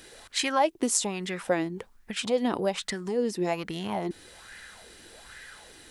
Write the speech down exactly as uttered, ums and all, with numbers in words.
She liked the stranger friend, but she did not wish to lose Raggedy Ann.